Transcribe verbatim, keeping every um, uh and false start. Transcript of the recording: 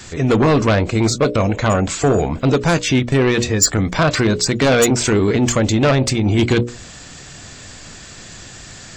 in the world rankings but on current form and the patchy period his compatriots are going through in twenty nineteen he could